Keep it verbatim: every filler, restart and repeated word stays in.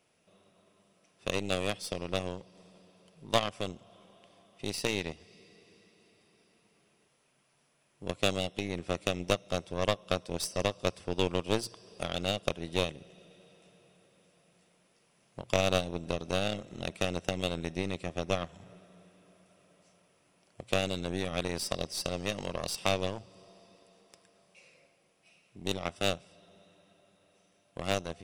فإنه يحصل له ضعف في سيره. وكما قيل فكم دقت ورقت واسترقت فضول الرزق أعناق الرجال. وقال أبو الدرداء ما كان ثمنا لدينك فدعه. وكان النبي عليه الصلاة والسلام يأمر أصحابه بالعفاف، وهذا في